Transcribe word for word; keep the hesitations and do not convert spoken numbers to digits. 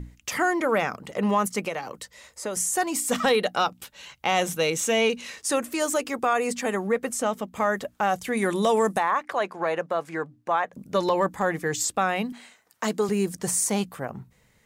turned around and wants to get out. So sunny side up, as they say. So it feels like your body is trying to rip itself apart uh, through your lower back, like right above your butt, the lower part of your spine. I believe the sacrum.